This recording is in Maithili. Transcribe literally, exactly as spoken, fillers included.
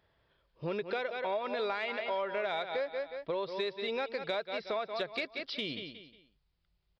हुनकर ऑनलाइन ऑर्डरक प्रोसेसिंगक गति सँ चकित छी।